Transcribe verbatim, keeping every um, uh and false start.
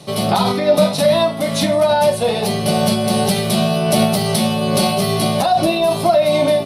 I feel my temperature rising.